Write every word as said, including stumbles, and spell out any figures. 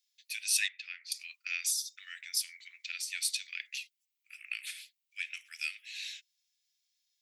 to the same time slot as American Song Contest, just to like, I don't know, win over them.